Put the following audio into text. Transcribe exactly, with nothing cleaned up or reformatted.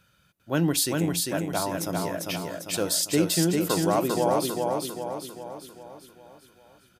when we're seeking, when we're seeking that balance on the edge. So stay tuned for Robbie Walls.